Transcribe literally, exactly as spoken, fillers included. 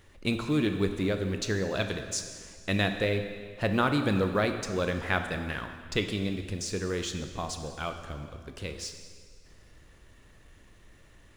included with the other material evidence, and that they had not even the right to let him have them now, taking into consideration the possible outcome of the case.